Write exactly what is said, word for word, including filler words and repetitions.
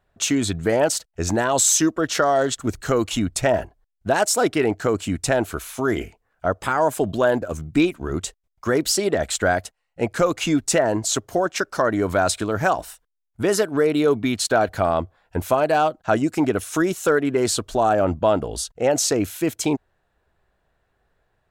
Choose Advanced is now supercharged with C O Q ten. That's like getting C O Q ten for free. Our powerful blend of beetroot, grapeseed extract, and C O Q ten supports your cardiovascular health. Visit radio beats dot com and find out how you can get a free thirty-day supply on bundles and save fifteen